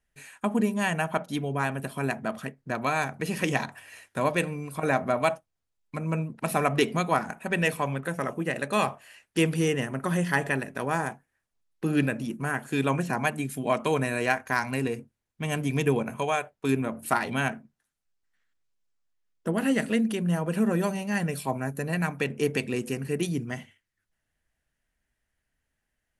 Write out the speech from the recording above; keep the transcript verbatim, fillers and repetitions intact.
เอาพูดง่ายๆนะ พับ จี Mobile มันจะคอลแลบแบบขะแบบว่าไม่ใช่ขยะแต่ว่าเป็นคอลแลบแบบว่ามันมันมันสำหรับเด็กมากกว่าถ้าเป็นในคอมมันก็สำหรับผู้ใหญ่แล้วก็เกมเพลย์เนี่ยมันก็คล้ายๆกันแหละแต่ว่าปืนอ่ะดีดมากคือเราไม่สามารถยิงฟูลออโต้ในระยะกลางได้เลยไม่งั้นยิงไม่โดนอ่ะเพราะว่าปืนแบบสายมากแต่ว่าถ้าอยากเล่นเกมแนว Battle Royale ง่ายๆในคอมนะจะแนะนำเป็น Apex Legends เคยได้ยินไหม